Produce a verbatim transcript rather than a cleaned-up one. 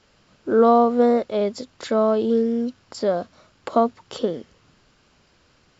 Lauren is enjoying the pumpkin.